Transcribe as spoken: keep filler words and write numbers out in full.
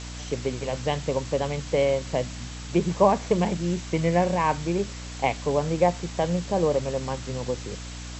che vedi la gente completamente, cioè vedi cose mai viste, inenarrabili, ecco, quando i gatti stanno in calore me lo immagino così.